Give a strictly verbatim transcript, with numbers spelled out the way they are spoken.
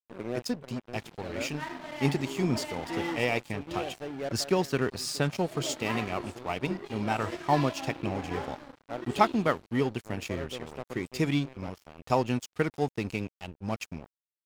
It's a deep exploration into the human skills that A I can't touch, the skills that are essential for standing out and thriving, no matter how much technology evolves. We're talking about real differentiators here, like creativity, emotional intelligence, critical thinking, and much more.